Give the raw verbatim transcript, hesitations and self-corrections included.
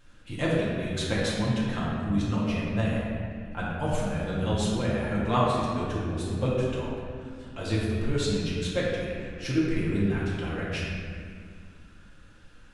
He evidently expects one to come who is not yet there, and oftener than elsewhere her glances go towards the boat top, as if the personage expected should appear in that direction.